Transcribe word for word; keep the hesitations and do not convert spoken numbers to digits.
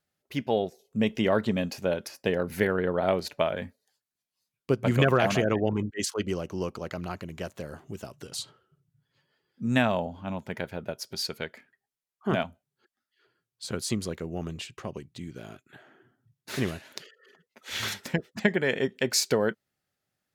people make the argument that they are very aroused by. But by you've never actually had a woman basically be like, look, like I'm not going to get there without this. No, I don't think I've had that specific. Huh. No. So it seems like a woman should probably do that. Anyway. they're, they're going to extort